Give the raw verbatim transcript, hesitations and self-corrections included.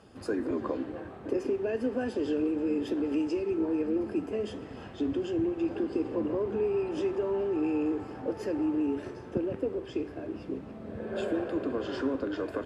Co ich wnukom? To jest mi bardzo ważne, żeby, żeby wiedzieli moje wnuki też, że dużo ludzi tutaj pomogli Żydom i ocalili ich. To dlatego przyjechaliśmy. Świętu towarzyszyło także otwarcie